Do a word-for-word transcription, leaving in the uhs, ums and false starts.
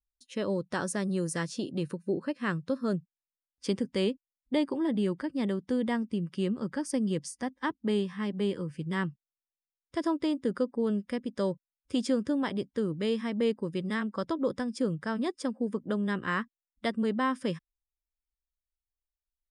Treo tạo ra nhiều giá trị để phục vụ khách hàng tốt hơn. Trên thực tế, đây cũng là điều các nhà đầu tư đang tìm kiếm ở các doanh nghiệp Startup B hai B ở Việt Nam. Theo thông tin từ Cocoon Capital, thị trường thương mại điện tử B hai B của Việt Nam có tốc độ tăng trưởng cao nhất trong khu vực Đông Nam Á, đạt mười ba phẩy